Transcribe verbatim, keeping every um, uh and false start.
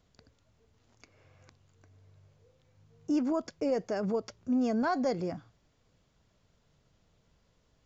И вот это вот мне надо ли?